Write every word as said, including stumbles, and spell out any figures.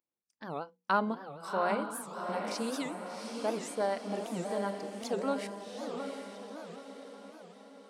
Am Kreuz na kříži, tady se mrkněte na tu předložku.